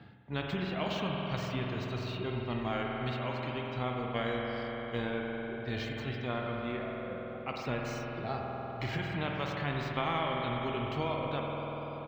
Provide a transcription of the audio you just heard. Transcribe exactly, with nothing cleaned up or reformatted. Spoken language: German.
natürlich auch schon passiert ist, dass ich irgendwann mal mich aufgeregt habe, weil äh, der Schiedsrichter irgendwie äh, abseits Klar. gepfiffen hat, was keines war, und dann wurde ein Tor unter,